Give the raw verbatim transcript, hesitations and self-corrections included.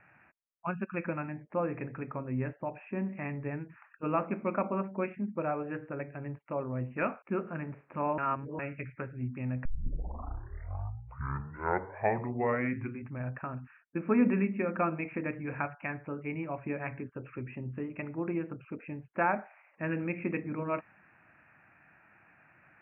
Once you click on uninstall, you can click on the yes option, and then it will ask you for a couple of questions, but I will just select uninstall right here to uninstall um, my ExpressVPN account. How do I delete my account? Before you delete your account, make sure that you have cancelled any of your active subscriptions. So you can go to your subscriptions tab and then make sure that you do not